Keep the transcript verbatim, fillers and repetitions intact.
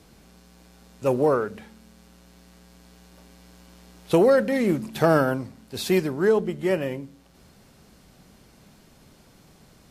the Word. So where do you turn to see the real beginning